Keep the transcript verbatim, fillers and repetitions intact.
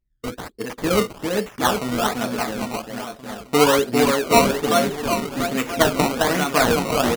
It's good, good, not for, for, for, for, you can expect some french fries.